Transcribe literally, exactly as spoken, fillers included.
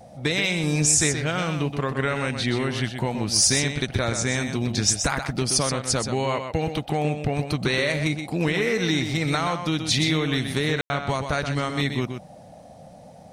Bem, encerrando o programa de hoje, como sempre, trazendo um destaque do só notícia boa ponto com ponto b r com ele, Rinaldo de Oliveira. Boa tarde, meu amigo.